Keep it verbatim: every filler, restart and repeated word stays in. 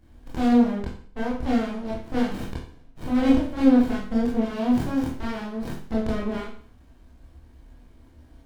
However, Voltaire yet further, wanting to find himself those maestros arms of Bordeaux.